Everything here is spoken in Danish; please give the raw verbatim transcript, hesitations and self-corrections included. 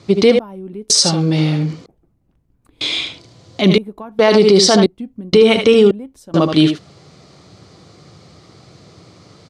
det var jo lidt som... Øh, det kan godt være, det, det er sådan lidt dybt, men det, det er jo lidt som at blive...